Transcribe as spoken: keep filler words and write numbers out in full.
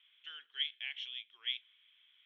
Darn great, actually great.